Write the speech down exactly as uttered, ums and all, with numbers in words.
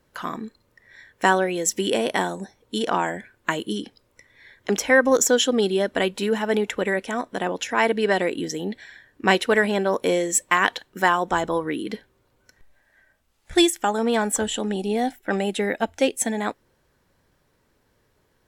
com. Valerie is V A L E R I E. I'm terrible at social media, but I do have a new Twitter account that I will try to be better at using. My Twitter handle is at Val Bible Read. Please follow me on social media for major updates and announcements.